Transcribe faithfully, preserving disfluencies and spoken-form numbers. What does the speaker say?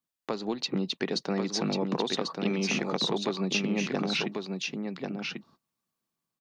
Позвольте мне теперь остановиться на вопросах, имеющих особое значение для нашей